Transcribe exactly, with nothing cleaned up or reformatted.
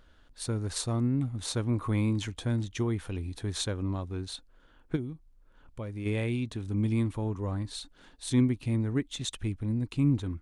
So the son of seven queens returns joyfully to his seven mothers, who, by the aid of the millionfold rice, soon became the richest people in the kingdom.